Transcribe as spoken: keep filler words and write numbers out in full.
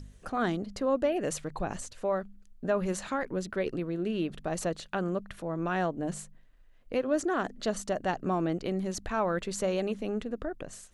inclined to obey this request, for, though his heart was greatly relieved by such unlooked-for mildness, it was not just at that moment in his power to say anything to the purpose.